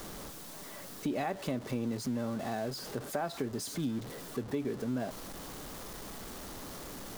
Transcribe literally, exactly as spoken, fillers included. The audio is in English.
The ad campaign is known as "The faster the speed, the bigger the mess."